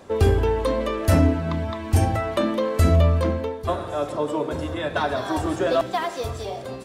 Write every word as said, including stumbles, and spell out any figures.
要抽出我们今天的大奖住宿券了。佳姐姐，